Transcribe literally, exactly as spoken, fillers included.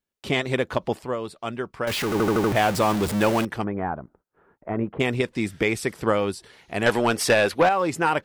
can't hit a couple throws under pressure with pads on with no one coming at him. And he can't hit these basic throws. And everyone says, well, he's not a